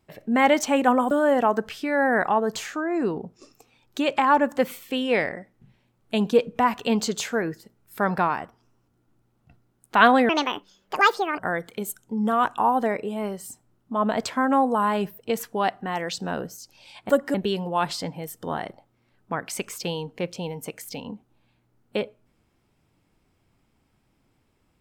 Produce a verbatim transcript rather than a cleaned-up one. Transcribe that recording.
Meditate on all the good, all the pure, all the true. Get out of the fear and get back into truth from God. Finally, remember that life here on earth is not all there is. Mama, eternal life is what matters most. And look good being washed in his blood. Mark sixteen, fifteen, and sixteen. It